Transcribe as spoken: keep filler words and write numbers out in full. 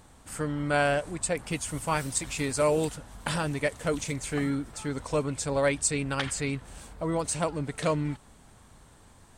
From uh, we take kids from five and six years old, and they get coaching through through the club until they're eighteen, nineteen, and we want to help them become